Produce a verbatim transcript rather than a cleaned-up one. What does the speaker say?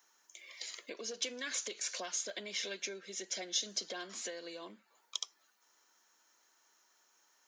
It was a gymnastics class that initially drew his attention to dance early on.